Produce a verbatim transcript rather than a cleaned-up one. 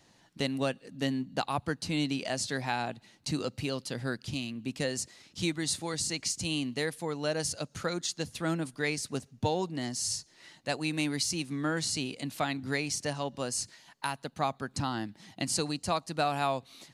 than what than the opportunity Esther had to appeal to her king. Because Hebrews four sixteen, therefore let us approach the throne of grace with boldness, that we may receive mercy and find grace to help us at the proper time. And so we talked about how